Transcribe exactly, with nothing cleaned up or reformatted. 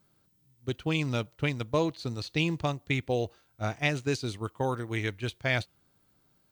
between the between the boats and the steampunk people, uh, as this is recorded, we have just passed